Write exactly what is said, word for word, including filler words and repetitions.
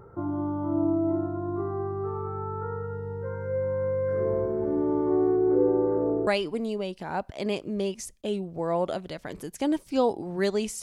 right when you wake up, and it makes a world of difference. It's going to feel really